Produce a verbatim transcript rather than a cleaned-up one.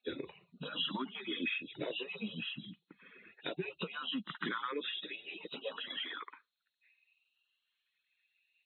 zvodilejší, zmařlivější. A byl to jazyk království, v němž žil.